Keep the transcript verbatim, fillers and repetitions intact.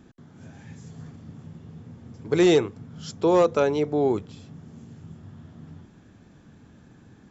блин что то нибудь